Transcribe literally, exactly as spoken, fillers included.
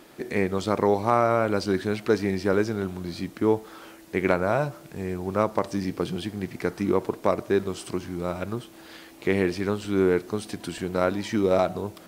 Eh, nos arroja las elecciones presidenciales en el municipio de Granada, eh, una participación significativa por parte de nuestros ciudadanos que ejercieron su deber constitucional y ciudadano